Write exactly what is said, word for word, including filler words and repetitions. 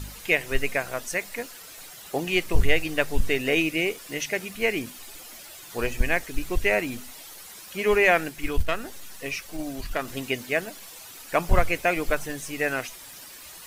Kerbedekaratzek ongi etorria egindakote leire neskatipiari. Horesmenak bikoteari. Kirorean pilotan, esku uskan trinkentian, kanporaketak jokatzen ziren